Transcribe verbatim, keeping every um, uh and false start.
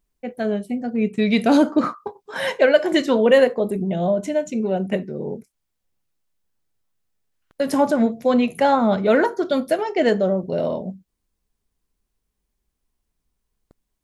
하겠다는 생각이 들기도 하고 연락한 지 좀 오래됐거든요. 친한 친구한테도. 근데 자주 못 보니까 연락도 좀 뜸하게 되더라고요.